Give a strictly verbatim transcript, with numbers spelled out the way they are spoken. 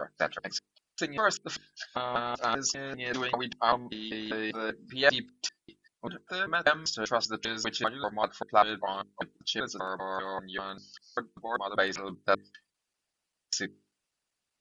et cetera. First, the uh, is in doing we um the the P F D the methods to trust the is which is or mod for platted on chips or on your board base that